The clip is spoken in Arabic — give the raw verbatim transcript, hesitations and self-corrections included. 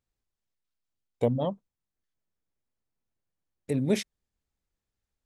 تمام. المش